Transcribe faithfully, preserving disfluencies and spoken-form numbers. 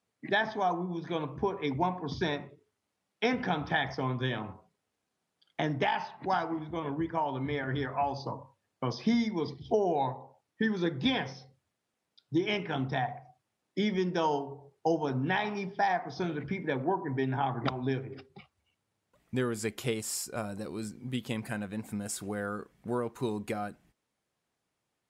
That's why we was going to put a one percent income tax on them. And that's why we was going to recall the mayor here also, because he was for, he was against the income tax, even though over ninety-five percent of the people that work in Benton Harbor don't live here. There was a case uh, that was became kind of infamous where Whirlpool got